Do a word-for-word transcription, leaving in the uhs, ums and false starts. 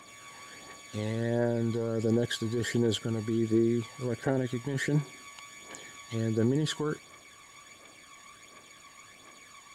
And uh, the next addition is going to be the electronic ignition and the mini squirt.